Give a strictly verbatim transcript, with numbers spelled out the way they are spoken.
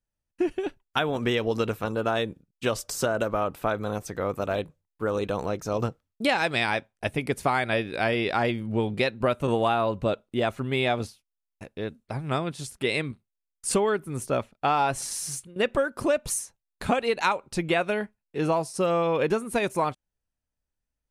I won't be able to defend it. I just said about five minutes ago that I really don't like Zelda. Yeah, I mean, I, I think it's fine. I, I I will get Breath of the Wild, but yeah, for me, I was, it, I don't know, it's just a game, swords and stuff. Uh, Snipper Clips, Cut It Out Together is also, it doesn't say it's launched.